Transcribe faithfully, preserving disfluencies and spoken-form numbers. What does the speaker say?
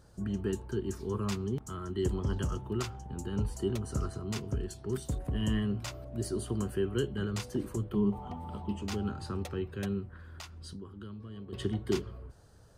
be better if orang ni uh, dia menghadap aku lah, and then still masalah sama overexposed. And this is also my favourite. Dalam street photo aku cuba nak sampaikan sebuah gambar yang bercerita.